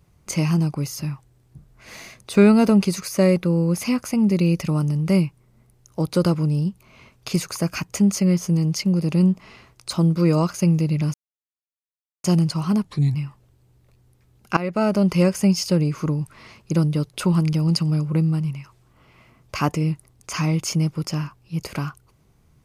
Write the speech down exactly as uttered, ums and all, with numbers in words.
제한하고 있어요. 조용하던 기숙사에도 새 학생들이 들어왔는데 어쩌다 보니 기숙사 같은 층을 쓰는 친구들은 전부 여학생들이라서 여자는 저 하나뿐이네요. 알바하던 대학생 시절 이후로 이런 여초 환경은 정말 오랜만이네요. 다들 잘 지내보자 얘들아.